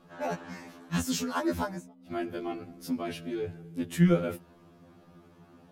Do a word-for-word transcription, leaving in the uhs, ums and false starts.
Hast du schon angefangen? Ich meine, wenn man zum Beispiel eine Tür öffnet.